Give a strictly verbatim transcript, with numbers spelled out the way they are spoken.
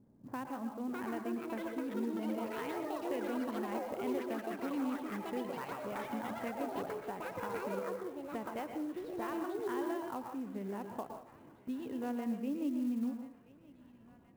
Vater und Sohn allerdings verschieden, denn der Einbruch der Dunkelheit beendet das Gummi-Stiefel Weitwerfen auf der Geburtstagsparty. Stattdessen starren alle auf die Villa Post. Die soll in wenigen Minuten